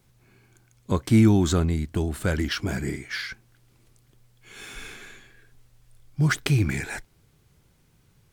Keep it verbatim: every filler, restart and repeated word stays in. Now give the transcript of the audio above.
A kijózanító felismerés. Most kímélet.